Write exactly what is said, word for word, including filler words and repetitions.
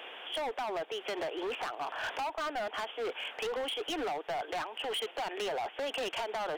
受到了地震的影响哦，包括呢，它是评估是一楼的梁柱是断裂了，所以可以看到的